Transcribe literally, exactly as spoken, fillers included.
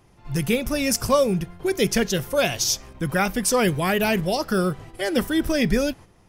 The gameplay is cloned with a touch of fresh, the graphics are a wide-eyed walker, and the free playability